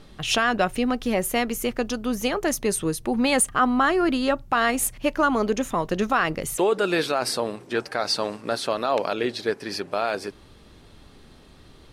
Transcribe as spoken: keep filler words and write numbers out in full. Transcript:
Machado afirma que recebe cerca de duzentas pessoas por mês, a maioria pais, reclamando de falta de vagas. Toda a legislação de educação nacional, a Lei de Diretriz e Base,